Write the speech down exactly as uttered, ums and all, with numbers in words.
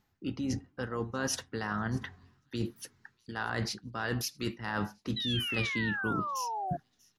It is a robust plant with large bulbs which have thicky fleshy roots.